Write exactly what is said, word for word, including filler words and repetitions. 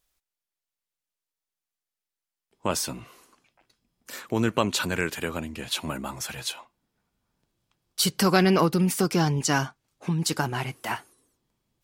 왓슨, 오늘 밤 자네를 데려가는 게 정말 망설여져. 짙어가는 어둠 속에 앉아 홈즈가 말했다.